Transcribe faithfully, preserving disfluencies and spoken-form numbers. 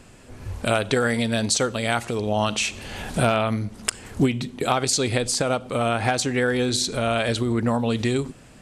uh, during and then certainly after the launch. Um, we obviously had set up uh, hazard areas uh, as we would normally do.